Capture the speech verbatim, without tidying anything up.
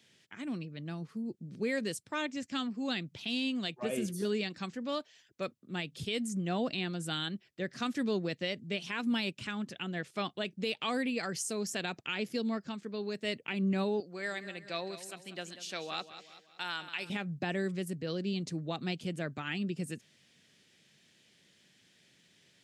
I don't even know who, where this product has come, who I'm paying. Like, right. This is really uncomfortable, but my kids know Amazon. They're comfortable with it. They have my account on their phone. Like, they already are so set up. I feel more comfortable with it. I know where I'm going to go if something doesn't show up. Um, I have better visibility into what my kids are buying because it's